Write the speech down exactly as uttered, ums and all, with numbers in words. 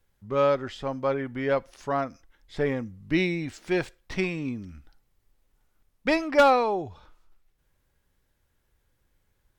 Bud or somebody be up front saying B fifteen. Bingo!